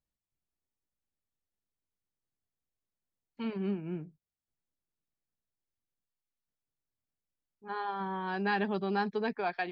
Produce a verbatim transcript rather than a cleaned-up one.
うんうんうん。ああ、なるほど。なんとなくわかり